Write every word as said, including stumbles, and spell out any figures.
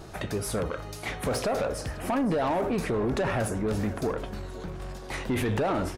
to build server. For starters, find out if your router has a U S B port. If it does,